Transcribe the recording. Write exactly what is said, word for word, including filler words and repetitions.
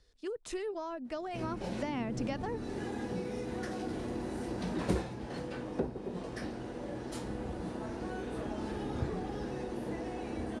You two are going off there together?